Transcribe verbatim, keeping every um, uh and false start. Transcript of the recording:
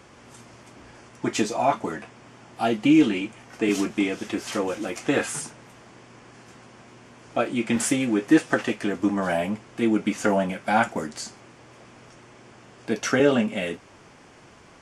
which is awkward. Ideally, they would be able to throw it like this. But you can see with this particular boomerang, they would be throwing it backwards. The trailing edge